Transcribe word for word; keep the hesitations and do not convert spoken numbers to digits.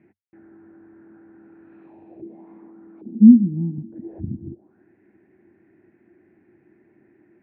семь Яник.